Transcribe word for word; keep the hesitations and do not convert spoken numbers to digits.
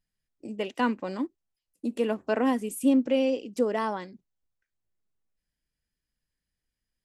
del campo, ¿no? Y que los perros así siempre lloraban.